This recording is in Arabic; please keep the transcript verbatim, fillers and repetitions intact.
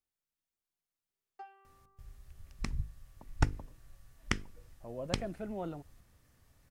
هو ده كان فيلم ولا